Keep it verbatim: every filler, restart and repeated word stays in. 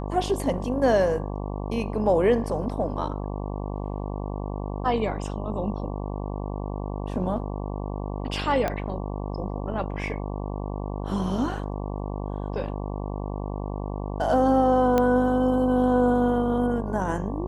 他是曾经的一个某任总统吗？差一点成了总统。什么？他差一点成了总统，但他不是。啊？对。呃，男